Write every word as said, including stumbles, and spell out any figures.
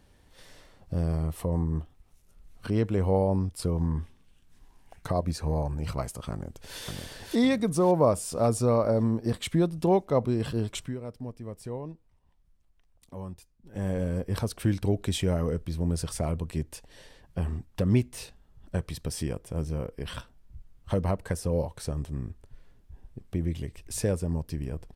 Äh, vom Rieblihorn zum Kabishorn, ich weiß doch auch nicht. Irgend sowas. Also ähm, ich spüre den Druck, aber ich, ich spüre auch die Motivation. Und äh, ich habe das Gefühl, Druck ist ja auch etwas, wo man sich selber gibt, ähm, damit etwas passiert. Also ich habe überhaupt keine Sorge, sondern ich bin wirklich sehr, sehr motiviert.